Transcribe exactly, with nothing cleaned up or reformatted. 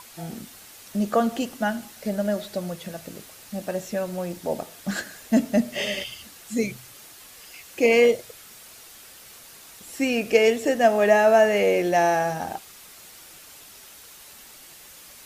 Nicole Kidman, que no me gustó mucho la película, me pareció muy boba. Sí, que sí, que él se enamoraba de la